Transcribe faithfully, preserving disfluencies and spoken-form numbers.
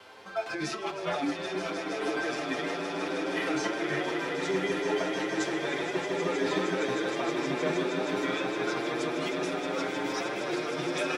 Atención también a lo que significa subir por aquí, subir por aquí,